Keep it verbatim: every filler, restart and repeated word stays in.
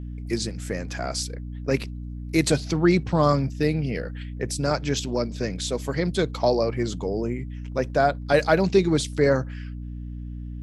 isn't fantastic. Like, it's a three-pronged thing here. It's not just one thing. So for him to call out his goalie like that, I, I don't think it was fair